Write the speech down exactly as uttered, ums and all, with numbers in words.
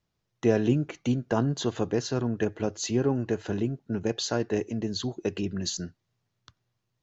Der Link dient dann zur Verbesserung der Platzierung der verlinkten Webseite in den Suchergebnissen.